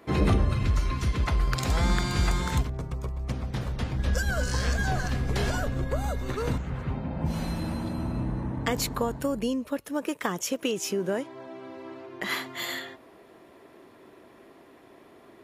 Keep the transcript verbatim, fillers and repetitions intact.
আজ কত দিন পর তোমাকে কাছে পেয়েছি উদয়।